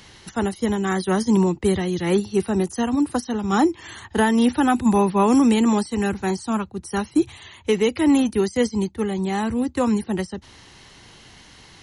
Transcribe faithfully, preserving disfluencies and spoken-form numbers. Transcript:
Fanafiana azo azy ny Montpera iray efa miatsara moa ny fahasalamany raha ny fanampim-baovao no mena Monseigneur Vincent Rakotsafy eveka ny diocèse ny Tolagnaro teo amin'ny fandraisam